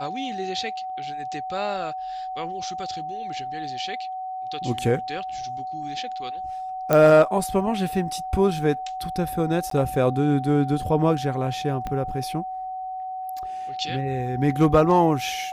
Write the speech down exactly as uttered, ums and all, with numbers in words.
Ah oui, les échecs. Je n'étais pas... Bah bon, je suis pas très bon, mais j'aime bien les échecs. Toi, tu, Ok. d'ailleurs, tu joues beaucoup aux échecs, toi, non? Euh, en ce moment, j'ai fait une petite pause, je vais être tout à fait honnête. Ça va faire deux trois mois que j'ai relâché un peu la pression. Ok. Mais, mais globalement, je